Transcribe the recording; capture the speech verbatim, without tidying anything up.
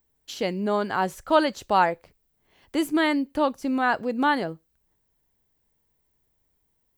known as College Park. This man talked to Ma- with Manuel.